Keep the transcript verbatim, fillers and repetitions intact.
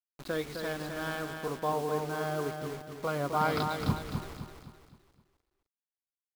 Take his hand in there, we put a ball in there, we can play a base.